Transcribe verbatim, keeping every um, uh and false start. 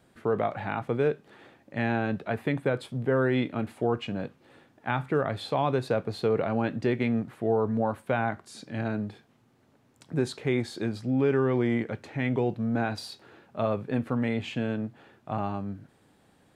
for about half of it, and I think that's very unfortunate. After I saw this episode, I went digging for more facts, and this case is literally a tangled mess of information, um,